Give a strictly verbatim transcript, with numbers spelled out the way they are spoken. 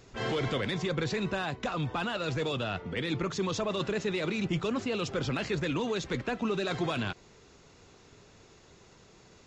Puerto Venecia presenta Campanadas de Boda. Ven el próximo sábado trece de abril y conoce a los personajes del nuevo espectáculo de La Cubana.